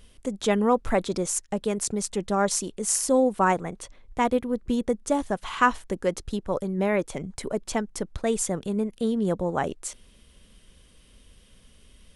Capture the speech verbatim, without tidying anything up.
The general prejudice against Mister Darcy is so violent that it would be the death of half the good people in Meryton to attempt to place him in an amiable light.